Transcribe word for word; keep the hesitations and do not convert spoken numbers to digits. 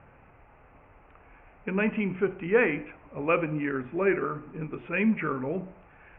In nineteen fifty-eight, eleven years later, in the same journal,